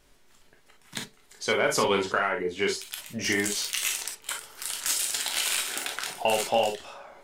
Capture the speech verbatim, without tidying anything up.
So that Sylvan's Crag is just juice. All pulp.